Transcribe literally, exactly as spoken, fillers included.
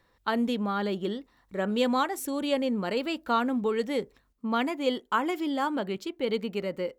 அந்தி மாலையில் ரம்யமான சூரியனின் மறைவைக் காணும் பொழுது மனதில் அளவில்லா மகிழ்ச்சி பெருகுகிறது.